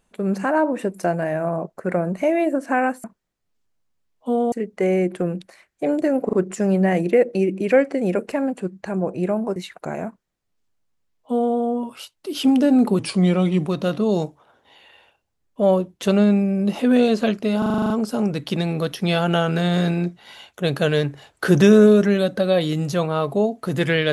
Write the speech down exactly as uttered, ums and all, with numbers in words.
좀 살아보셨잖아요. 그런 해외에서 살았을 때 좀 힘든 고충이나 이래, 이, 이럴 땐 이렇게 하면 좋다, 뭐 이런 거 드실까요? 어, 히- 힘든 고충이라기보다도, 어, 저는 해외에 살 때 항상 느끼는 것 중에 하나는, 그러니까는 그들을 갖다가 인정하고 그들을